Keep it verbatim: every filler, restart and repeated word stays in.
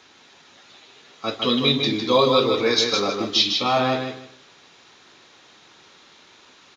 Attualmente il dollaro resta la principale